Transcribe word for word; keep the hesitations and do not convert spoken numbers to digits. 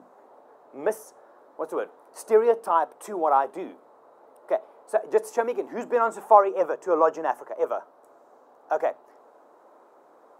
mis, what's the word? Stereotype to what I do. Okay, so just show me again. Who's been on safari ever to a lodge in Africa, ever? Okay.